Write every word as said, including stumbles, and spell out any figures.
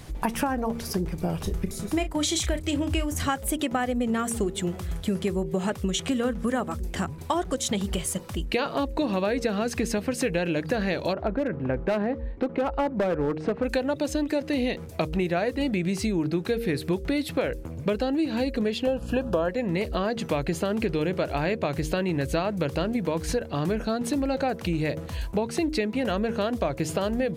I try not to think about it because... मैं कोशिश करती हूँ कि उस हादसे के बारे में ना सोचूं, क्योंकि वो बहुत मुश्किल और बुरा वक्त था और कुछ नहीं कह सकती। क्या आपको हवाई जहाज के सफर से डर लगता है, और अगर लगता है तो क्या आप बाय रोड सफर करना पसंद करते हैं? अपनी राय दें बीबीसी उर्दू के फेसबुक पेज पर। बरतानवी हाई कमिश्नर फिलिप बार्टन ने आज पाकिस्तान के दौरे पर आए पाकिस्तानी नजाद बरतानवी बॉक्सर आमिर खान से मुलाकात की है। बॉक्सिंग चैंपियन आमिर खान पाकिस्तान में